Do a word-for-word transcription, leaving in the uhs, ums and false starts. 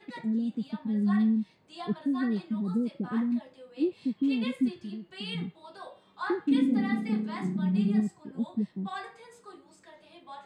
करके दिया दिया मिर्जा ने लोगों से बात करते हुए क्लीनिक सिटी, पेड़ पौधों और किस तरह से वेस्ट मटेरियल्स को लोग पॉलिथीन को यूज करते हैं